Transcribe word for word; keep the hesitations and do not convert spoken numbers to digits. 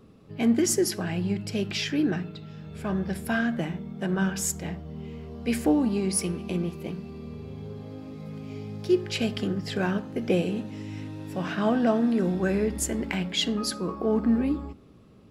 And this is why you take Srimad from the Father, the Master, before using anything. Keep checking throughout the day for how long your words and actions were ordinary